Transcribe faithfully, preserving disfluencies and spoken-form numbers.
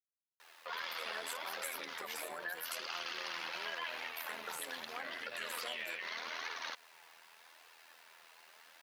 Christ also descended to our lowly world, and the same one who descended